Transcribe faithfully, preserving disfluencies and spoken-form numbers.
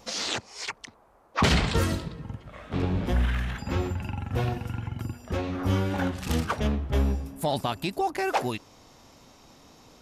Falta aqui qualquer coisa.